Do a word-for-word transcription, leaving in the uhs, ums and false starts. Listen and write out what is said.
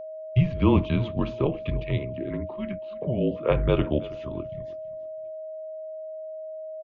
These villages were self-contained and included schools and medical facilities.